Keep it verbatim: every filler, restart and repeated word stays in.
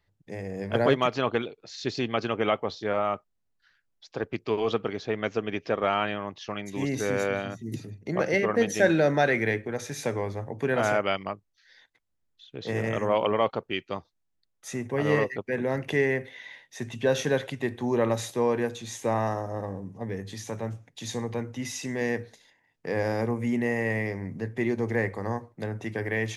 È E poi veramente... immagino che, l- sì, sì, immagino che l'acqua sia strepitosa perché sei in mezzo al Mediterraneo, non ci sono Sì, sì, sì, sì, industrie sì, sì. Imma- E particolarmente... pensa in- al mare greco, la stessa cosa, oppure la Eh, Sardegna. beh, ma... Sì, sì, allora, Eh, allora ho capito. sì, poi Allora è ho è bello capito. anche se ti piace l'architettura, la storia, ci sta, vabbè, ci sta tan- ci sono tantissime eh, rovine del periodo greco, no? Dell'antica Grecia.